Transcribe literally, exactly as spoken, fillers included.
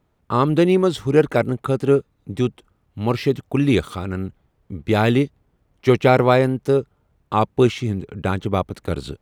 آمدٔنی منٛز ہُرٮ۪ر کرنہٕ خٲطرٕ دِیُت مُرشِد قلی خانن بیالہِ، چوچاروایَن تہٕ آبپاشی ہٕنٛدِ ڈھانچہٕ باپتھ قرضہٕ۔